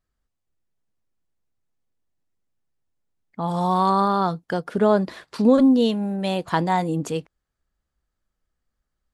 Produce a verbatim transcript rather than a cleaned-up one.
아, 그러니까 그런 부모님에 관한 이제